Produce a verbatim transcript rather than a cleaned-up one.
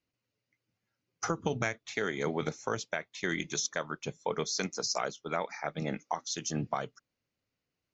Purple bacteria were the first bacteria discovered to photosynthesize without having an oxygen byproduct.